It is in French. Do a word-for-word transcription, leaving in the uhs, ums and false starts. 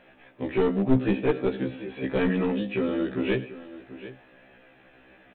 Donc euh, beaucoup de tristesse parce que c'est quand même une envie que, que j'ai.